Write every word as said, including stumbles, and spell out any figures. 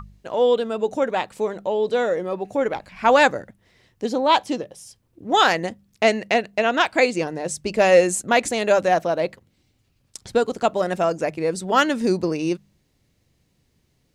an old immobile quarterback for an older immobile quarterback. However, there's a lot to this. One, and and and I'm not crazy on this because Mike Sando at The Athletic spoke with a couple N F L executives, one of who believe